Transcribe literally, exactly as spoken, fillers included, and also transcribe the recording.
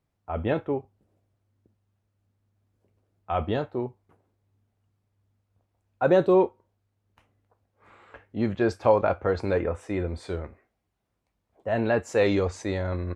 À bientôt. À bientôt. À bientôt. You've just told that person that you'll see them soon. Then let's say you'll see them